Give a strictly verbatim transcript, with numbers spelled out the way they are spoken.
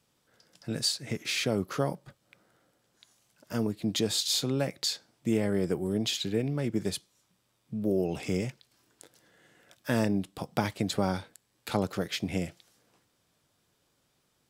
And let's hit show crop, and we can just select the area that we're interested in, maybe this wall here, and pop back into our colour correction here.